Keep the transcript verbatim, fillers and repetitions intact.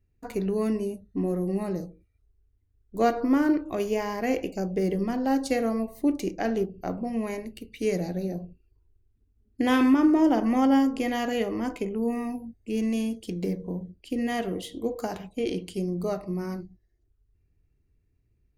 kilwongo ni murungolo. Got man oyare i kabedo malacce romo futi alip abongwen ki pyera aryo. Nam ma mol amola gin aryo ma kilwongogi ni Kidepo ki Naroch gukato ki i kin got man.